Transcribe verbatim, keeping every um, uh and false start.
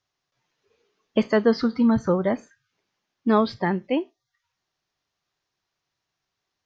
Estas dos últimas obras, no obstante,